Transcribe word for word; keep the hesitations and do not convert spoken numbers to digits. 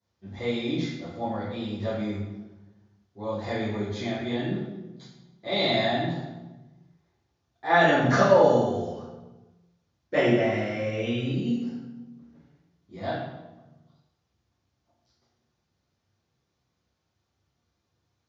Page, the former A E W World Heavyweight Champion, and Adam Cole, baby. Yep.